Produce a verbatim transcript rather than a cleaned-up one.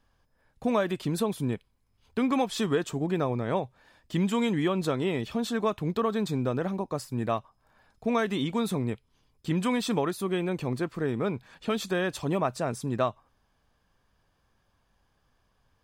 콩 아이디 김성수님. 뜬금없이 왜 조국이 나오나요? 김종인 위원장이 현실과 동떨어진 진단을 한 것 같습니다. 콩 아이디 이군성님. 김종인 씨 머릿속에 있는 경제 프레임은 현 시대에 전혀 맞지 않습니다.